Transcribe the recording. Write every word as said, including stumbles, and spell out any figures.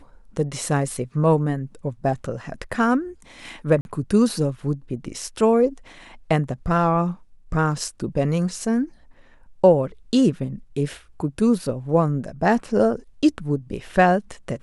The decisive moment of battle had come, when Kutuzov would be destroyed and the power passed to Bennigsen, or even if Kutuzov won the battle, it would be felt that